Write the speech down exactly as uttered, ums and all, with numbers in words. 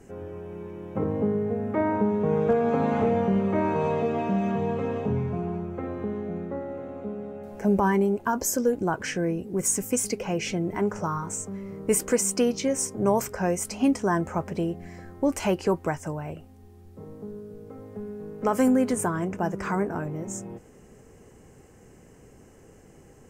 Combining absolute luxury with sophistication and class, this prestigious North Coast hinterland property will take your breath away. Lovingly designed by the current owners,